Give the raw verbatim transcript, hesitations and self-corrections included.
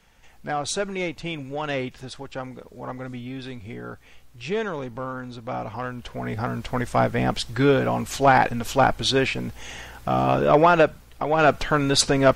Now, a seventy eighteen one eighth is what I'm what I'm going to be using here. Generally burns about one twenty, one twenty-five amps good on flat in the flat position. Uh, I wound up I wound up turning this thing up